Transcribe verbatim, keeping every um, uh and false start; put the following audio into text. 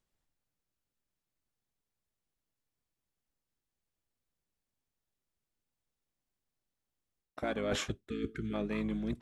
Cara, eu acho top uma lane muito